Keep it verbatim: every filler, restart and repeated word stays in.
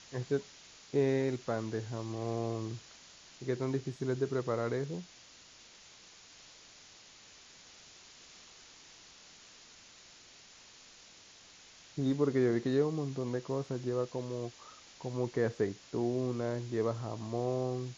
Este, el pan de jamón. ¿Y qué tan difícil es de preparar eso? Sí, porque yo vi que lleva un montón de cosas. Lleva como, como que aceitunas, lleva jamón,